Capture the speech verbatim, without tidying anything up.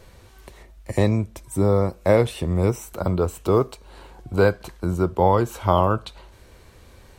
And the alchemist understood that the boy's heart